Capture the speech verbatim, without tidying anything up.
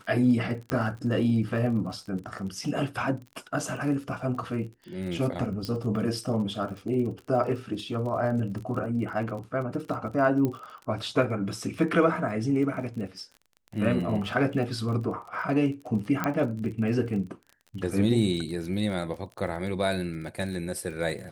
اي حته هتلاقيه، فاهم؟ اصل انت خمسين الف حد، اسهل حاجه تفتح فاهم كافيه، امم شويه فاهم. ترابيزات وباريستا ومش عارف ايه وبتاع، افرش يابا، اعمل ديكور اي حاجه، وفاهم هتفتح كافيه عادي و- وهتشتغل. بس الفكره بقى احنا عايزين ايه بقى؟ حاجه تنافس، فاهم؟ او امم مش حاجه تنافس برضه، حاجه يكون في حاجه بتميزك انت. يا فاهمني؟ زميلي يا زميلي، ما انا بفكر اعمله بقى المكان للناس الرايقه،